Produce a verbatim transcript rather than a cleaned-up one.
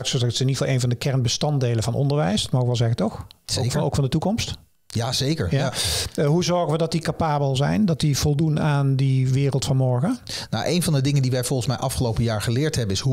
Het is in ieder geval een van de kernbestanddelen van onderwijs. Dat mogen we wel zeggen, toch? Zeker. Ook van, ook van de toekomst. Ja, zeker. Ja. Ja. Uh, hoe zorgen we dat die capabel zijn? Dat die voldoen aan die wereld van morgen? Nou, een van de dingen die wij volgens mij afgelopen jaar geleerd hebben is hoe